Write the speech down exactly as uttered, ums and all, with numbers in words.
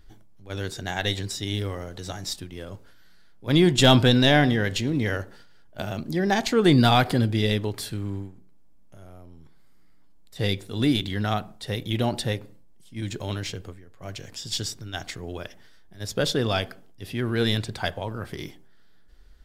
whether it's an ad agency or a design studio, when you jump in there and you're a junior, um, you're naturally not going to be able to um, take the lead. You're not take you don't take huge ownership of your projects. It's just the natural way. And especially like if you're really into typography,